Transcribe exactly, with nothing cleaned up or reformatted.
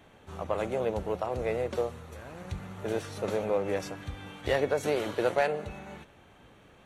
Apalagi yang lima puluh tahun kayaknya itu itu sesuatu yang luar biasa. Ya kita sih Peter Pan